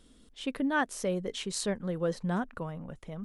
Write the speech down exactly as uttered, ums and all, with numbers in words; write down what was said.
She could not say that she certainly was not going with him.